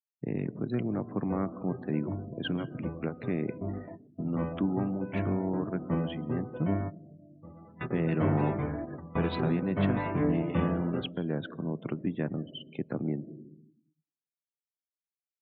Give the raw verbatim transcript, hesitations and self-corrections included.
Eh, pues de alguna forma, como te digo, es una película que no tuvo mucho reconocimiento, pero, pero está bien hecha, tiene unas peleas con otros villanos que también